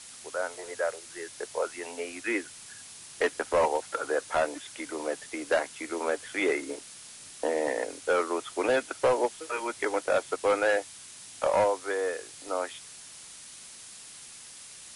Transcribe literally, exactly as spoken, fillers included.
خودم یعنی در حوزه استفاده نیریز اتفاق افتاده. پنج کیلومتری ده کیلومتری این در رودخونه اتفاق افتاده بود که متاسفانه آب ناشی